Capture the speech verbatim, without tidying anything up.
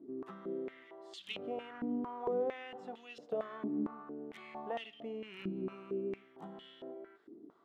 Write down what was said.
Speaking words of wisdom, let it be.